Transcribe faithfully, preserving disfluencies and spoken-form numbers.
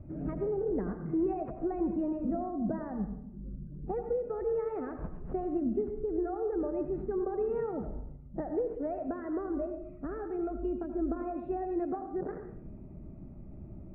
Having any luck? Yes, plenty, and it's all bad. Everybody I ask says they've just given all the money to somebody else. At this rate, by Monday, I'll be lucky if I can buy a share in a box of that.